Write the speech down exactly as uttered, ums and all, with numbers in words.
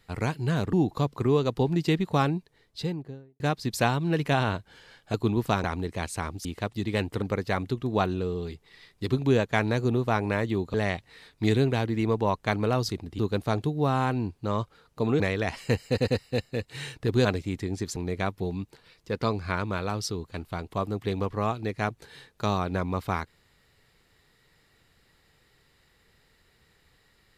ระหน้ารู้ครอบครัวกับผมดีเจพี่ขวัญเช่นเคยครับ สิบสามนาฬิกาถ้าคุณผู้ฟังสามนาฬิกาสามสิบครับอยู่ด้วยกันตรงประจำทุกๆวันเลยอย่าเพิ่งเบื่อกันนะคุณผู้ฟังนะอยู่กันแหละมีเรื่องราวดีๆมาบอกกันมาเล่าสิบนาทีสู่กันฟังทุกวันเนาะก็ไม่รู้ไหนแหละแต่เพื่อนาทีถึงสิบสองนะครับผมจะต้องหามาเล่าสู่กันฟังพร้อมทั้งเพลงเพราะๆนะครับก็นำมาฝาก